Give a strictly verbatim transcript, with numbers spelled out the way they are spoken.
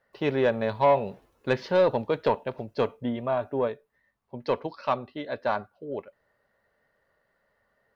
ที่เรียนในห้องเลคเชอร์ผมก็จดนะผมจดดีมากด้วยผมจดทุกคำที่อาจารย์พูด